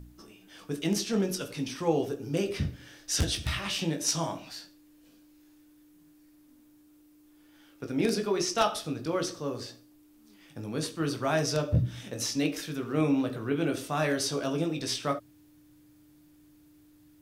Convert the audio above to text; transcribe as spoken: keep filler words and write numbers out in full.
with instruments of control that make such passionate songs. But the music always stops when the doors close, and the whispers rise up and snake through the room like a ribbon of fire so elegantly destructive